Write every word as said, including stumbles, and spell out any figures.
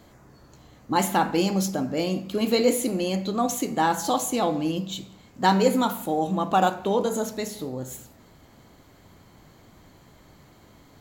Mas sabemos também que o envelhecimento não se dá socialmente da mesma forma para todas as pessoas.